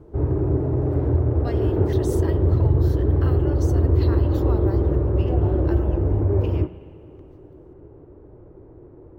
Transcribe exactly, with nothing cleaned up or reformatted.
Mae ei crysau coch yn aros ar y cae chwarae rygbi ar ôl bob gêm.